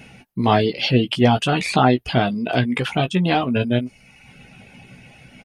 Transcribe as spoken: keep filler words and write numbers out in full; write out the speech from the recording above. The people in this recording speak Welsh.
Mae heigiadau llau pen yn gyffredin iawn yn yn